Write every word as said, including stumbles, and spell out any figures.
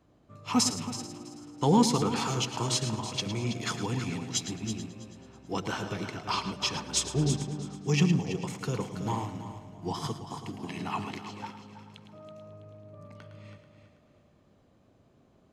حسنا، تواصل الحاج قاسم مع جميع إخوانه المسلمين وذهب إلى أحمد شاه مسعود وجمعوا أفكارهم معا وخططوا للعملية.